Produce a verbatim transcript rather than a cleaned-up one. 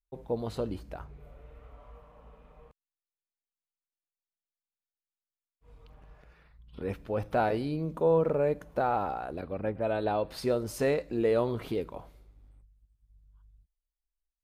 como solista. Respuesta incorrecta. La correcta era la opción C, León Gieco.